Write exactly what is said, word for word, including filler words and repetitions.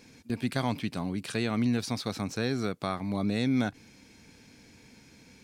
Depuis quarante-huit ans, oui, créé en mille neuf cent soixante-seize par moi-même.